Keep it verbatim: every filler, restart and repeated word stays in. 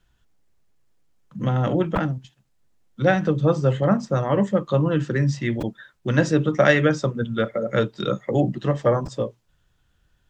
معقول بقى أنا مش. لا أنت بتهزر، فرنسا معروفة القانون الفرنسي و... والناس اللي بتطلع أي بعثة من الحقوق بتروح فرنسا.